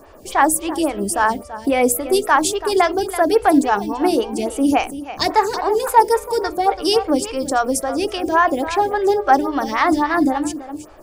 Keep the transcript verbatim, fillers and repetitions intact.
शास्त्र के अनुसार यह स्थिति काशी के लगभग सभी पंचांगों में एक जैसी है। अतः उन्नीस अगस्त को दोपहर एक बज के चौबीस बजे के बाद रक्षाबंधन पर्व मनाया जाना धर्म